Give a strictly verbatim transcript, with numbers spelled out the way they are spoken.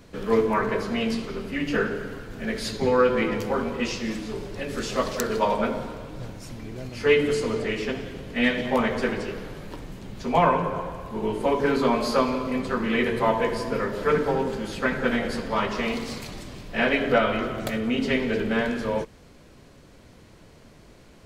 the growth markets means for the future and explore the important issues of infrastructure development, trade facilitation, and connectivity. Tomorrow, we will focus on some interrelated topics that are critical to strengthening supply chains, adding value, and meeting the demands of